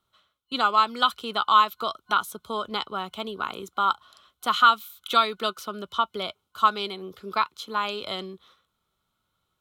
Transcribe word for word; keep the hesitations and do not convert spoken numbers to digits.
you know, I'm lucky that I've got that support network anyways, but to have Joe Bloggs from the public come in and congratulate and